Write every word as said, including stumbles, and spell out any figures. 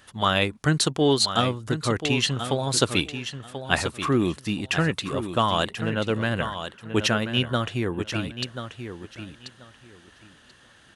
my principles my of the principles Cartesian of philosophy. The Cartesian philosophy. I have proved the eternity proved of God eternity in another manner, God, which I need not here repeat.